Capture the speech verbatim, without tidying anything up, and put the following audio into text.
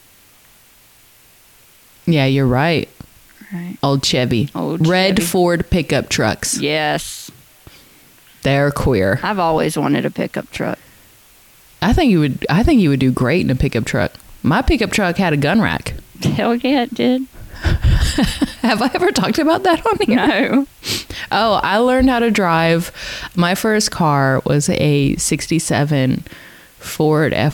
Yeah, you're right. Right. Old Chevy. Old Red Chevy. Ford pickup trucks. Yes. They're queer. I've always wanted a pickup truck. I think you would I think you would do great in a pickup truck. My pickup truck had a gun rack. Hell yeah, it did. Have I ever talked about that on here? No. Oh, I learned how to drive. My first car was a sixty-seven Ford F